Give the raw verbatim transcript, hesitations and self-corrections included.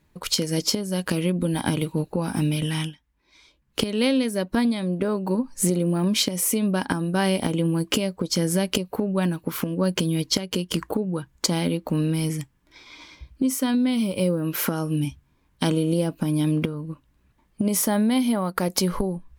kucheza cheza karibu na alikokuwa amelala. Kelele za panya mdogo zilimwamsha simba ambaye alimwekea kucha zake kubwa na kufungua kinywa chake kikubwa tayari kummeza. "Nisamehe ewe mfalme," alilia panya mdogo. "Nisamehe wakati huu.